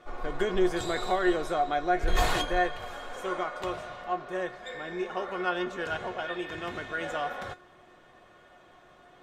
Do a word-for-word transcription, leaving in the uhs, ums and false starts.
The good news is my cardio's up. My legs are fucking dead. Still got close. I'm dead. My knee, I hope I'm not injured. I hope I don't even know if my brain's off.